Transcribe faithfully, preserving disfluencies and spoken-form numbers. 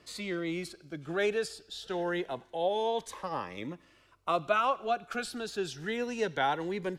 series, The Greatest Story of All Time, about what Christmas is really about. And we've been